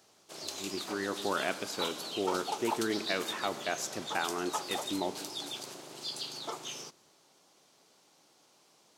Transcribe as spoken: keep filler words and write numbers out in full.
maybe three or four episodes for figuring out how best to balance its multiple